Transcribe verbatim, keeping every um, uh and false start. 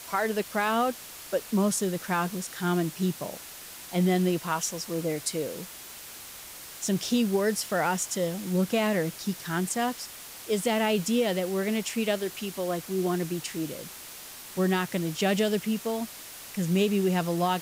part of the crowd, but mostly the crowd was common people. And then the apostles were there too. Some key words for us to look at, or key concepts, is that idea that we're going to treat other people like we want to be treated. We're not going to judge other people because maybe we have a log